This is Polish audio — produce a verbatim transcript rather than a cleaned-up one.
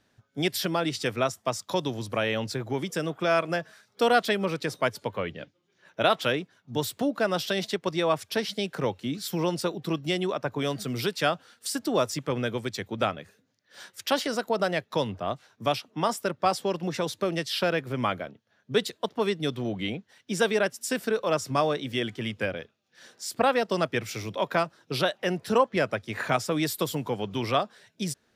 nie trzymaliście w LastPass kodów uzbrajających głowice nuklearne, to raczej możecie spać spokojnie. Raczej, bo spółka na szczęście podjęła wcześniej kroki służące utrudnieniu atakującym życia w sytuacji pełnego wycieku danych. W czasie zakładania konta wasz master password musiał spełniać szereg wymagań, być odpowiednio długi i zawierać cyfry oraz małe i wielkie litery. Sprawia to na pierwszy rzut oka, że entropia takich haseł jest stosunkowo duża i